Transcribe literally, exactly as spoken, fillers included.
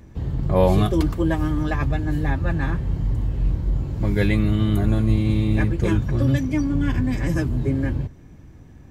Oo nga. Si Tulfo lang ang laban ng laban ha. Magaling ano ni Tulfo. Katulad niyang mga ano, din na